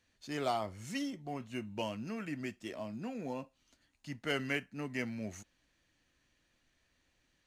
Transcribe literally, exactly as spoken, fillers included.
C'est la vie, bon Dieu, bon, nous les mettez en nous, hein, qui permettent nous de mouvement.